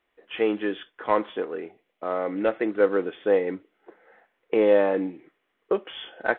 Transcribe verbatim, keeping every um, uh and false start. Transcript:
It changes constantly. Um, nothing's ever the same. And, oops,